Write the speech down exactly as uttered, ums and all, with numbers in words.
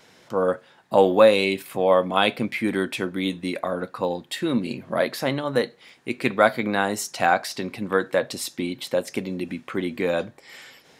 for a way for my computer to read the article to me, right? Because I know that it could recognize text and convert that to speech. That's getting to be pretty good.